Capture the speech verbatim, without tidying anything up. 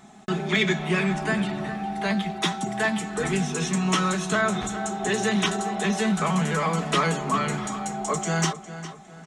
Baby, yeah, thank you, thank you, thank you. Baby, se sin muy lifestyle. Desde, desde, don't you always like money. Okay.